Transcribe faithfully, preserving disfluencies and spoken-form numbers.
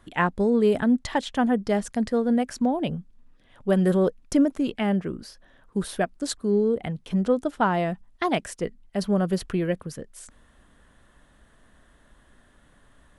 The apple lay untouched on her desk until the next morning, when little Timothy Andrews, who swept the school and kindled the fire, annexed it as one of his prerequisites.